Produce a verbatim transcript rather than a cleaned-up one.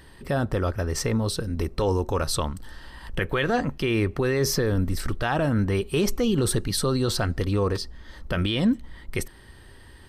Te lo agradecemos de todo corazón. Recuerda que puedes disfrutar de este y los episodios anteriores. También que